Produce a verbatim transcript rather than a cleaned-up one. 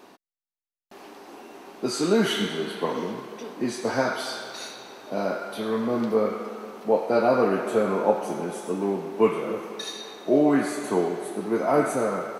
The solution to this problem is perhaps uh, to remember what that other eternal optimist, the Lord Buddha, always taught, that without a